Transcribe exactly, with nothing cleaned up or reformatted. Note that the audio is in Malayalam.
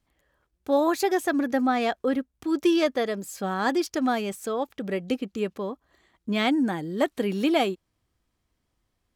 പോഷകസമൃദ്ധമായ ഒരു പുതിയ തരം സ്വാദിഷ്ടമായ സോഫ്റ്റ് ബ്രെഡ് കിട്ടിയപ്പോ ഞാൻ നല്ല ത്രില്ലിലായി.